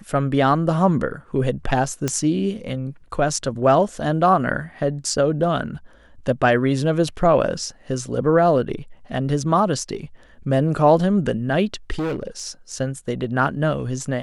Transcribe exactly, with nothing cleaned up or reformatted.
from beyond the Humber, who had passed the sea in quest of wealth and honor, had so done, that by reason of his prowess, his liberality, and his modesty, men called him the Knight Peerless, since they did not know his name.